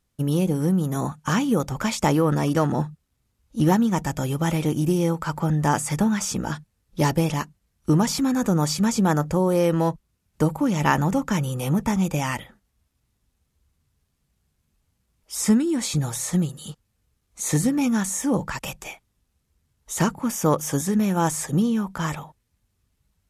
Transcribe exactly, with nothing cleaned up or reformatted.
見える海の藍を溶かしたような色も、岩見潟と呼ばれる入り江を囲んだ瀬戸ヶ島、矢部良、馬島などの島々の東映も、どこやらのどかに眠たげである。住吉の隅に、スズメが巣をかけて、さこそスズメは住よかろ。